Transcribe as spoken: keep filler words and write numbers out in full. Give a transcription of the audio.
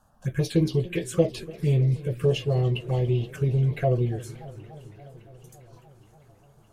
The Pistons would get swept in the first round by the Cleveland Cavaliers.